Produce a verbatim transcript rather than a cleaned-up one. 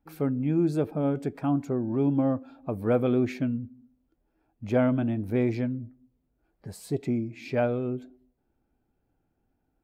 for news of her to counter rumor of revolution, German invasion, the city shelled.